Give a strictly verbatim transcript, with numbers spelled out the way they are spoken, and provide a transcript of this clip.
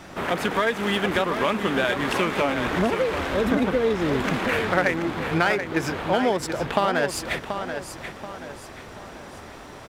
I'm surprised we even got a run from that. He was so tiny. Right? That's pretty crazy. All right, night is almost upon us. Upon us.